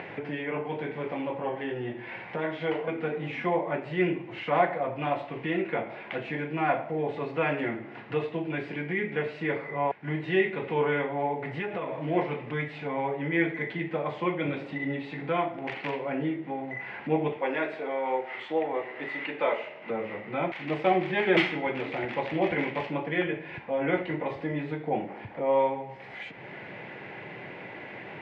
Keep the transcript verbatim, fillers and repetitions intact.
И работает в этом направлении. Также это еще один шаг, одна ступенька, очередная по созданию доступной среды для всех людей, которые где-то, может быть, имеют какие-то особенности, и не всегда вот, они могут понять слово этикетаж даже. Да? На самом деле, сегодня с вами посмотрим и посмотрели легким, простым языком.